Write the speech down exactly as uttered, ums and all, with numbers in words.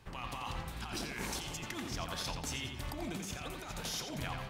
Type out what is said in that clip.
八八，它是体积更小的手机，功能强大的手表。